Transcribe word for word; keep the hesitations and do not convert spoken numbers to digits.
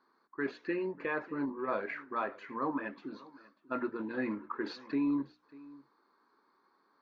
Christine Catherine Rush writes romances under the name Christine.